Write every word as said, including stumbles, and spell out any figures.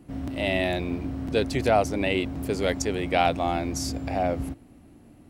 And the two thousand eight physical activity guidelines have